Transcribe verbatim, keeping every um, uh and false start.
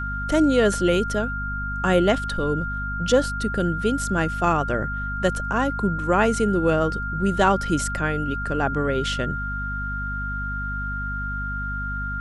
Ten years later, I left home just to convince my father that I could rise in the world without his kindly collaboration.